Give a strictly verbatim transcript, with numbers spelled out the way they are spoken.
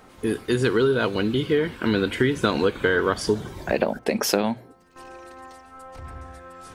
Is, is it really that windy here? I mean, the trees don't look very rustled. I don't think so.